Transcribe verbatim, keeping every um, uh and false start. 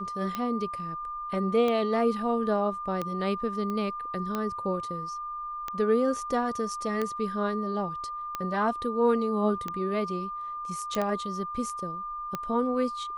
to the handicap, and there laid hold of by the nape of the neck and hindquarters. The real starter stands behind the lot, and after warning all to be ready, discharges a pistol, upon which